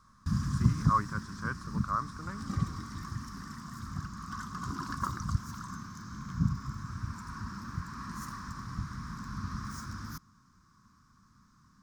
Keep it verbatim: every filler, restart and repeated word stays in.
See how he touched his head several times tonight?